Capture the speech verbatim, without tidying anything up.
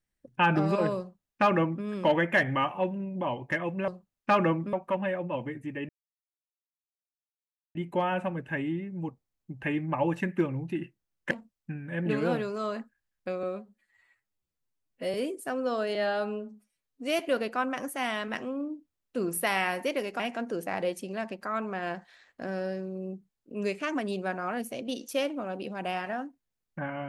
À đúng rồi, Ờ. sau đó có Ừ. cái cảnh mà ông bảo cái ông lao, sau đó Ừ. ông công hay ông bảo vệ gì đấy đi qua xong rồi thấy một thấy máu ở trên tường đúng không chị? Ừ, em nhớ Đúng rồi, rồi. đúng rồi. Ừ. Đấy, xong rồi um, giết được cái con mãng xà, mãng tử xà, giết được cái con con tử xà đấy chính là cái con mà ờ, người khác mà nhìn vào nó là sẽ bị chết hoặc là bị hòa đà đó. À